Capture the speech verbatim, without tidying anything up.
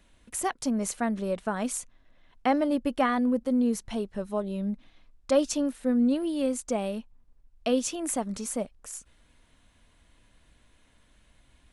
Accepting this friendly advice, Emily began with the newspaper volume dating from New Year's Day, eighteen seventy-six.